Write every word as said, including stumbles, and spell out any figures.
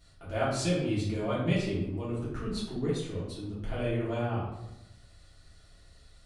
About seven years ago I met him in one of the principal restaurants in the Palais Royal.